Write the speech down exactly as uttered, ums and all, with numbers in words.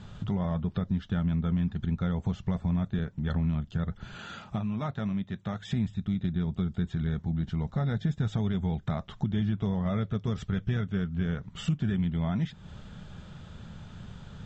a adoptat niște amendamente prin care au fost plafonate, iar uneori chiar anulate anumite taxe instituite de autoritățile publice locale. Acestea s-au revoltat cu degetul arătător spre pierderi de sute de milioane.